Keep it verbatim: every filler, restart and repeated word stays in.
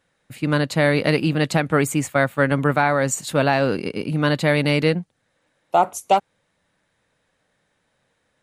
humanitarian, even a temporary ceasefire for a number of hours to allow humanitarian aid in? That's that's